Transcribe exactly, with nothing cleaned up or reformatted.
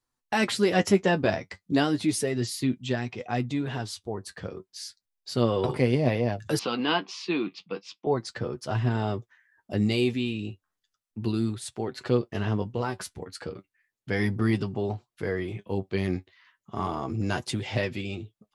Actually, I take that back. Now that you say the suit jacket, I do have sports coats. So Okay, yeah, yeah. uh, so not suits, but sports coats. I have a navy blue sports coat and I have a black sports coat. Very breathable, very open, um, not too heavy.